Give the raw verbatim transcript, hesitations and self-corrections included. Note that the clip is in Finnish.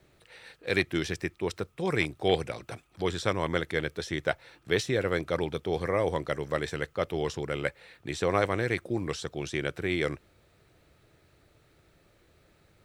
erityisesti tuosta torin kohdalta. Voisi sanoa melkein, että siitä Vesijärven kadulta tuohon Rauhankadun väliselle katuosuudelle, niin se on aivan eri kunnossa kuin siinä Trion